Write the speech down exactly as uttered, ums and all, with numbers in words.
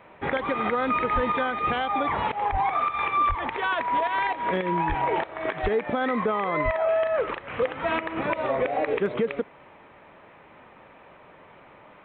Second run for Saint John's Catholic. Good job, Jay! And Jay Plenum Don just gets the